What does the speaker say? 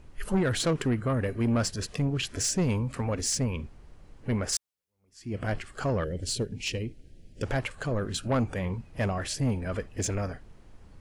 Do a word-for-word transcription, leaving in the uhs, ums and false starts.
If we are so to regard it, we must distinguish the seeing from what is seen. We must when we see a patch of color of a certain shape, the patch of color is one thing, and our seeing of it is another.